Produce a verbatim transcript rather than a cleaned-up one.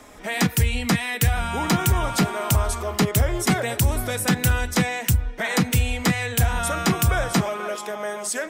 efímera. Una noche nada más con mi baby. Si te gusta esa noche, ven dímela. Son tus besos los que me encienden.